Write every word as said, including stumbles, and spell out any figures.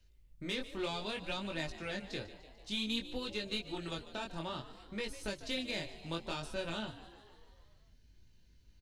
में flower drum restaurant च चीनी भोजन दी गुणवत्ता थमां में सच्चें गै मतासर आं।